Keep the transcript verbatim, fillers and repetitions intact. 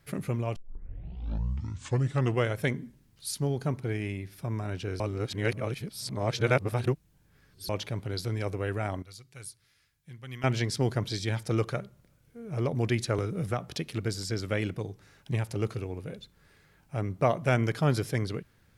from, from large. Funny kind of way, I think small company fund managers are looking at large companies than the other way around. There's, there's, when you're managing small companies, you have to look at a lot more detail of, of that particular business is available, and you have to look at all of it. Um, but then the kinds of things which